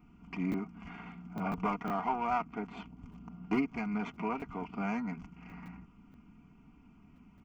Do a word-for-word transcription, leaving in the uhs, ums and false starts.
to you. Uh, but our whole outfit's deep in this political thing, and